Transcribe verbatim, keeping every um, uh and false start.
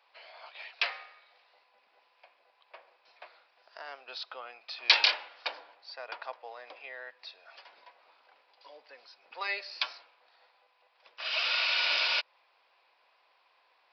Okay. I'm just going to set a couple in here to hold things in place.